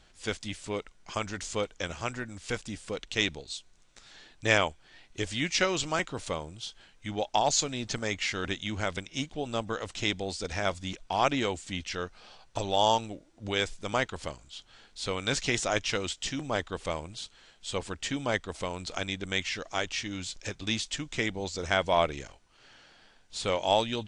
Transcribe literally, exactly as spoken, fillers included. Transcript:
fifty foot, one hundred foot, and one hundred fifty foot cables. Now, if you chose microphones, you will also need to make sure that you have an equal number of cables that have the audio feature along with the microphones. So in this case, I chose two microphones. So for two microphones, I need to make sure I choose at least two cables that have audio. So all you'll